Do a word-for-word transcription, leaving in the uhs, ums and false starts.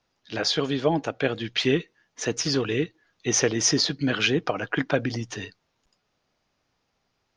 La survivante a perdu pied, s'est isolée et s'est laissée submerger par la culpabilité.